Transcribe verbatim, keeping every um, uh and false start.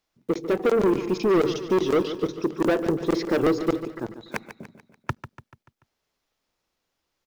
Es tracta d'un edifici de dos pisos estructurat en tres carrers verticals.